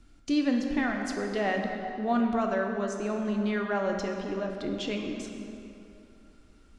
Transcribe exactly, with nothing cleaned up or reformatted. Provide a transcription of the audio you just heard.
Stephen's parents were dead. One brother was the only near relative he left in chains.